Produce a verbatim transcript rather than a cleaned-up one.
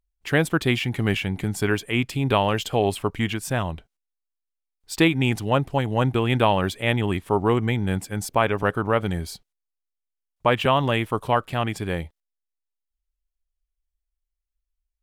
Transportation Commission considers eighteen dollars tolls for Puget Sound. State needs one point one billion dollars annually for road maintenance in spite of record revenues. By John Lay for Clark County Today.